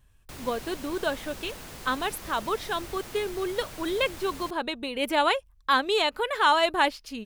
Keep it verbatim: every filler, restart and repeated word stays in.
গত দু দশকে আমার স্থাবর সম্পত্তির মূল্য উল্লেখযোগ্যভাবে বেড়ে যাওয়ায় আমি এখন হাওয়ায় ভাসছি।